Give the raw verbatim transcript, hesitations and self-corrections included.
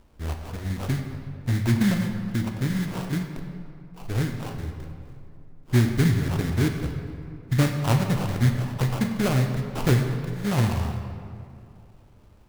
But I like to fly.